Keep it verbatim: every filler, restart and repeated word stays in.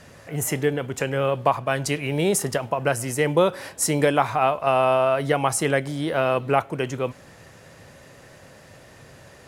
Insiden bencana bah banjir ini sejak empat belas Disember sehinggalah uh, uh, yang masih lagi uh, berlaku dan juga